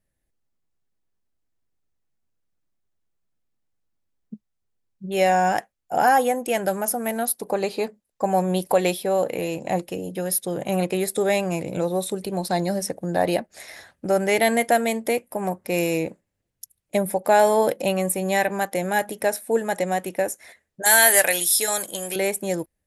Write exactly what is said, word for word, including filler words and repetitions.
Ya, ah, ya entiendo, más o menos tu colegio es como mi colegio eh, al que yo estuve, en el que yo estuve en el- los dos últimos años de secundaria, donde era netamente como que enfocado en enseñar matemáticas, full matemáticas, nada de religión, inglés ni educación.